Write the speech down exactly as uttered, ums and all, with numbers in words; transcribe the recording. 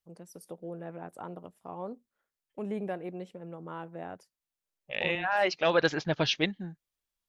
und Testosteronlevel als andere Frauen und liegen dann eben nicht mehr im Normalwert. Und Ja, ich glaube, das ist eine verschwindend